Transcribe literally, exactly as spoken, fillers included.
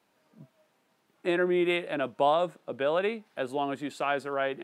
intermediate and above ability, as long as you size it right